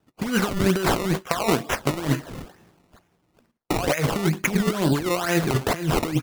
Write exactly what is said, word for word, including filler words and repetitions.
Usually there's always probably coming. Every people don't realize intensely